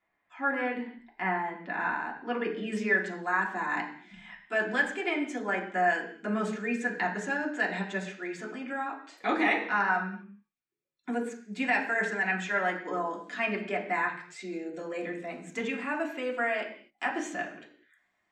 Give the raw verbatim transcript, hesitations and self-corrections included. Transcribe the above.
hearted and uh, a little bit easier to laugh at. But let's get into like the, the most recent episodes that have just recently dropped. Okay. Um, let's do that first, and then I'm sure like we'll kind of get back to the later things. Did you have a favorite episode?